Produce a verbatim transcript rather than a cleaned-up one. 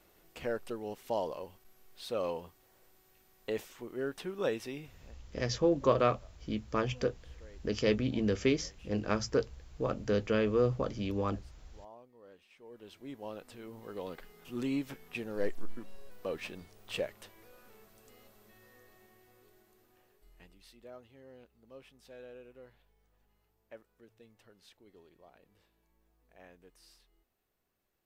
character will follow. So, if we're too lazy... As Ho got up, he punched the cabbie in the face and asked what the driver what he want. As long or as short as we want it to, we're going to leave generate route motion checked. And you see down here in the motion set editor, everything turns squiggly lined, and it's